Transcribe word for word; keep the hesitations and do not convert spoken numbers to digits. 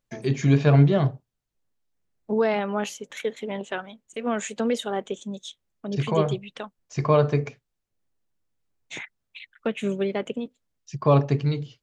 Et tu le fermes bien. Ouais, moi, je sais très très bien le fermer. C'est bon, je suis tombée sur la technique. On n'est C'est plus des quoi? débutants. C'est quoi la tech? Pourquoi tu veux voler la technique? C'est quoi la technique?